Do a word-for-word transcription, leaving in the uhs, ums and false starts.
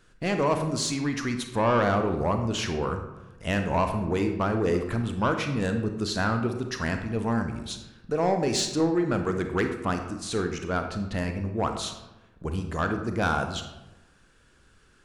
And often the sea retreats far out along the shore, and often wave by wave comes marching in with the sound of the tramping of armies, that all may still remember the great fight that surged about Tintaggon once, when he guarded the gods,